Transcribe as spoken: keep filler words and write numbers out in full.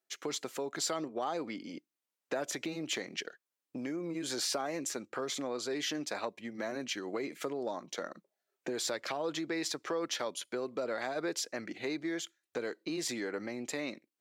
which puts the focus on why we eat. That's a game changer. Noom uses science and personalization to help you manage your weight for the long term. Their psychology-based approach helps build better habits and behaviors that are easier to maintain.